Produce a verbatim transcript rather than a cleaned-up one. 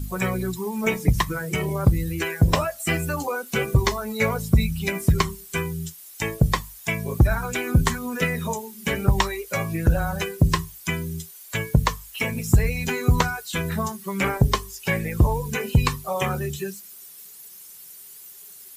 For now your rumors explain you a billion. What is the worth of the one you're speaking to? What value do they hold in the weight of your lies? Can they save you out your compromise? Can they hold the heat or are they just